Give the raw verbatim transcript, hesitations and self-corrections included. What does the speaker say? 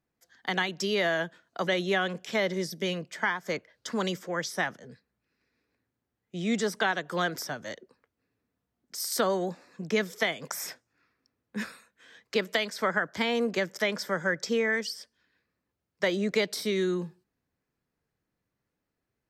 an idea of a young kid who's being trafficked twenty-four seven. You just got a glimpse of it. So give thanks. Give thanks for her pain. Give thanks for her tears. That you get to